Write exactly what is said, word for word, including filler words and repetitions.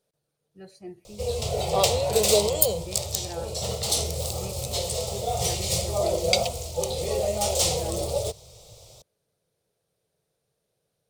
Los sencillos de, de esta grabación